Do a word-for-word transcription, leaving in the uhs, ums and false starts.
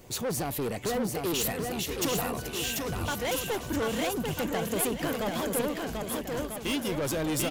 Hozzáférek, hozzá és szerzés. Csodálatos, csodálatos. A Flashback Pro rengeteg tartozékkal kapható. Így igaz, Eliza.